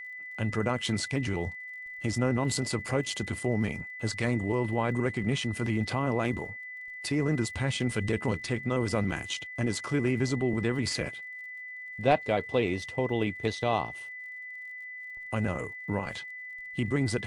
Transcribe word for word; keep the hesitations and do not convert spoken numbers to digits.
and production schedule. His no-nonsense approach to performing has gained worldwide recognition for the entire label. Till Lindeman's passion for Detroit techno is unmatched and is clearly visible with every set. That guy plays totally pissed off. I know, right? He brings it.